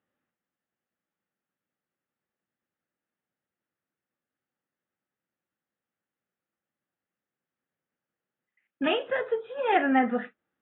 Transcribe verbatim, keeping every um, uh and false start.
Nem tanto dinheiro, né?